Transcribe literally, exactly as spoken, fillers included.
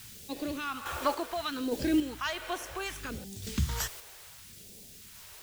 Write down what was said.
округам в окупованому Криму, а й по спискам.